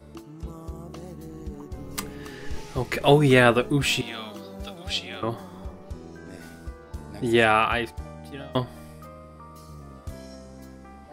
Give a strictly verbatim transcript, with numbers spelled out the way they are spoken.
Okay. Oh yeah, the Ushio. The Ushio. Yeah, I. You know.